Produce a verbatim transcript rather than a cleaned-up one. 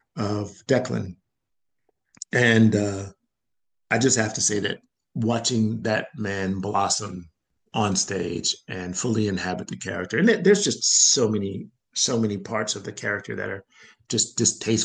of Declan. And uh, I just have to say that watching that man blossom on stage and fully inhabit the character, and there's just so many, so many parts of the character that are just distasteful